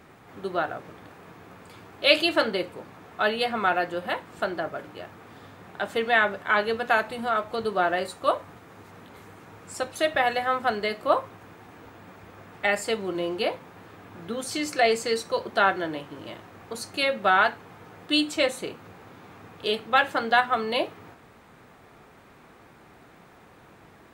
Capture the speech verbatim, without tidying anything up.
दोबारा बुनना, एक ही फंदे को, और ये हमारा जो है फंदा बढ़ गया। अब फिर मैं आगे बताती हूँ आपको दोबारा इसको। सबसे पहले हम फंदे को ऐसे बुनेंगे, दूसरी सिलाई से इसको उतारना नहीं है। उसके बाद पीछे से एक बार फंदा हमने